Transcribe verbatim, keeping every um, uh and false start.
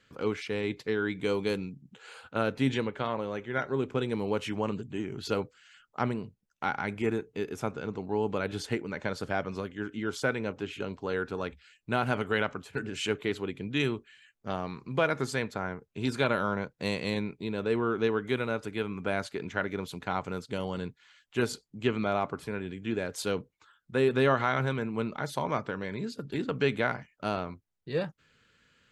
O'Shea, Terry, Gogan, uh, T J McConnell. Like, you're not really putting them in what you want them to do. So, I mean, I, I get it. It's not the end of the world, but I just hate when that kind of stuff happens. Like, you're you're setting up this young player to, like, not have a great opportunity to showcase what he can do. Um, but at the same time, he's got to earn it. And, and, you know, they were they were good enough to give him the basket and try to get him some confidence going and just give him that opportunity to do that. So they they are high on him. And when I saw him out there, man, he's a, he's a big guy. Um, yeah.